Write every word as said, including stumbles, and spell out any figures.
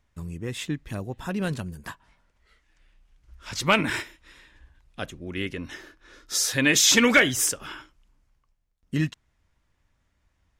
영입에 실패하고 파리만 잡는다. 하지만 아직 우리에겐 세뇌 신호가 있어. 일...